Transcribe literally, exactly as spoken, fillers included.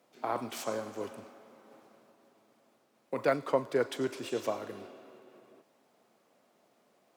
Abend feiern wollten. Und dann kommt der tödliche Wagen.